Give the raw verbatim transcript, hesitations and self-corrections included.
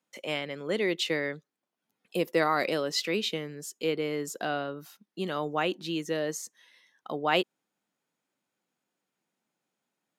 and in literature, if there are illustrations, it is of, you know, a white Jesus, a white